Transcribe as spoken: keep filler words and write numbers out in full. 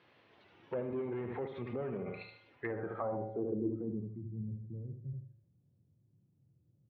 When doing reinforcement learning, we have defined a certain difference between exploration